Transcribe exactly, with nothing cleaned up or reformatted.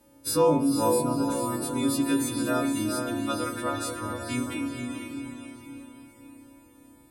Songs often towards musical similarities with other tracks from Beauty.